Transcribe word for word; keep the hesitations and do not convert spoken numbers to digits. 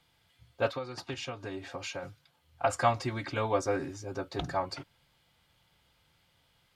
That was a special day for Shell, as County Wicklow was his adopted county.